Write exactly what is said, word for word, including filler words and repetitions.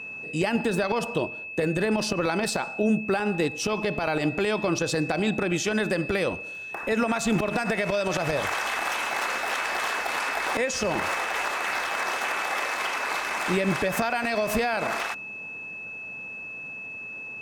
Y antes de agosto tendremos sobre la mesa un plan de choque para el empleo con sesenta mil previsiones de empleo. Es lo más importante que podemos hacer. Eso. Y empezar a negociar